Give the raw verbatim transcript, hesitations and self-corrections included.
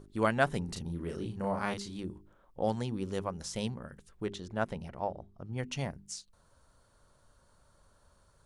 You are nothing to me, really, nor I to you. Only we live on the same earth, which is nothing at all, a mere chance.